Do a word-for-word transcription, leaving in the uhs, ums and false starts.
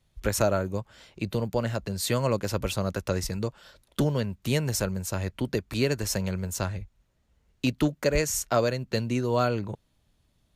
expresar algo y tú no pones atención a lo que esa persona te está diciendo, tú no entiendes el mensaje, tú te pierdes en el mensaje y tú crees haber entendido algo